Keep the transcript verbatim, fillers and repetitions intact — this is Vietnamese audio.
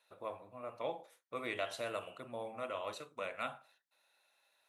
Dạ vâng, cũng rất là tốt, bởi vì đạp xe là một cái môn nó đòi hỏi sức bền á.